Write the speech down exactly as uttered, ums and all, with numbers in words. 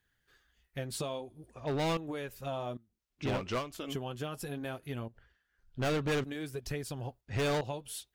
And so, along with um, Juwan Johnson, Juwan Johnson, and now you know another bit of news that Taysom Hill hopes